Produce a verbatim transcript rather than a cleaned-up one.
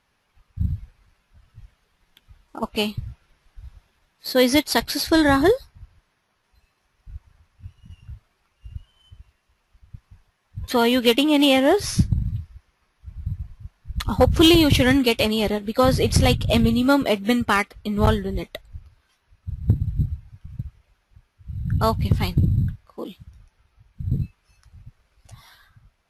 Okay. So is it successful, Rahul? So are you getting any errors? Hopefully you shouldn't get any error because it's like a minimum admin part involved in it. Okay, fine. Cool.